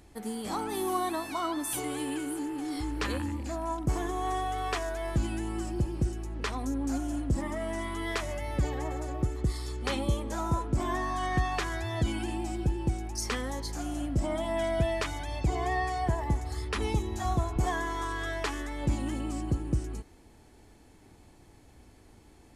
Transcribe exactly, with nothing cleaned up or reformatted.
The only one I wanna see. Ain't nobody know me better. Ain't nobody touch me better. Ain't nobody.